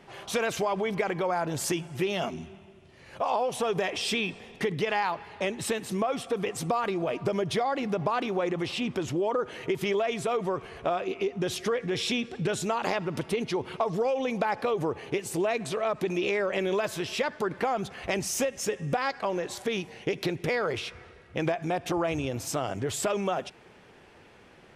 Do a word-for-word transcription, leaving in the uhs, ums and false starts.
So that's why we've got to go out and seek them. Also, that sheep could get out, and since most of its body weight, the majority of the body weight of a sheep is water, if he lays over, uh, it, the, stri- the sheep does not have the potential of rolling back over. Its legs are up in the air, and unless a shepherd comes and sits it back on its feet, it can perish in that Mediterranean sun. There's so much